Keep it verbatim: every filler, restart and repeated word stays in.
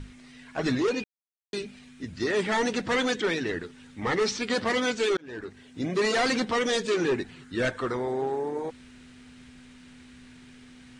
అది లేని ఈ దేహానికి పరిమితం లేడు, మనస్సుకి పరిమితం లేడు, ఇంద్రియాలకి పరిమితం లేడు, ఎక్కడో